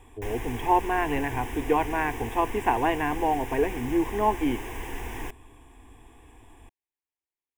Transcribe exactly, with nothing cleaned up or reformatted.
โอ้โหผมชอบมากเลยนะครับสุดยอดมากผมชอบที่สระว่ายน้ำมองออกไปแล้วเห็นวิวข้างนอกอีก